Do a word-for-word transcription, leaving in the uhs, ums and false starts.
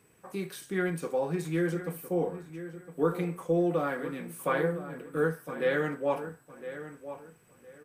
the experience of all his years at the forge, working cold iron in fire and earth and air and water.